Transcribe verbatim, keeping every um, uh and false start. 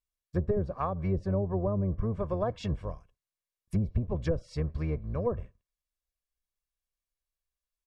that there's obvious and overwhelming proof of election fraud. These people just simply ignored it.